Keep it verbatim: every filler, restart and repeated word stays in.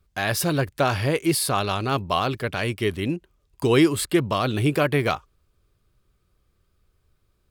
ایسا لگتا ہے اس سالانہ بال کٹائی کے دن کوئی اس کے بال نہیں کاٹے گا۔